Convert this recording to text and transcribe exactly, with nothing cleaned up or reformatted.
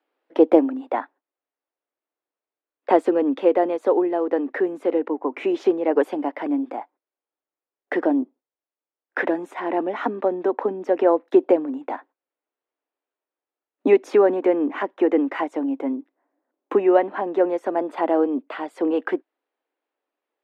기 때문이다. 다승은 계단에서 올라오던 근세를 보고 귀신이라고 생각하는데 그건 그런 사람을 한 번도 본 적이 없기 때문이다. 유치원이든 학교든 가정이든 부유한 환경에서만 자라온 다송이 그